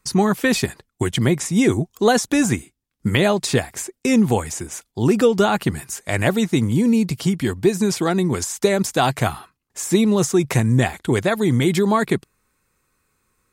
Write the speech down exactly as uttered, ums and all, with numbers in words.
It's more efficient, which makes you less busy. Mail checks, invoices, legal documents, and everything you need to keep your business running with Stamps dot com. Seamlessly connect with every major market.